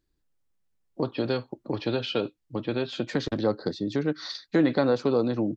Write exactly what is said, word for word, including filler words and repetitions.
我觉得，我觉得是，我觉得是确实比较可惜。就是就是你刚才说的那种